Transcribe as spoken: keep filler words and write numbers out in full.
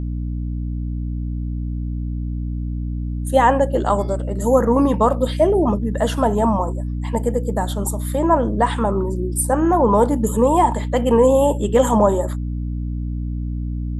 في عندك الاخضر اللي هو الرومي برضو حلو وما بيبقاش مليان ميه. احنا كده كده عشان صفينا اللحمه من السمنه والمواد الدهنيه هتحتاج ان هي يجي لها ميه.